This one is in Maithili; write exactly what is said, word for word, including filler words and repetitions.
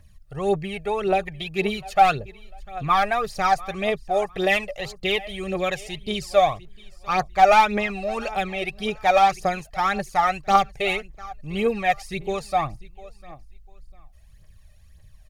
रोबिडो लग डिग्री छल, मानवशास्त्रमे पोर्टलैंड स्टेट यूनिवर्सिटीसँ आ कलामे मूल अमेरिकी कला संस्थान सांता फे, न्यू मैक्सिकोसँ।